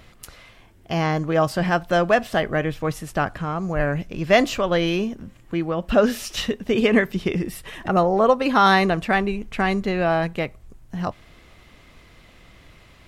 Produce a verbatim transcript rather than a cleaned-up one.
And we also have the website, writers voices dot com, where eventually we will post the interviews. I'm a little behind. I'm trying to trying to uh, get help.